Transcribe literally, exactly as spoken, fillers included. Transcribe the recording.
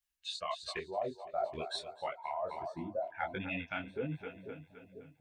start to stabilize. That looks quite hard to see that happening anytime soon.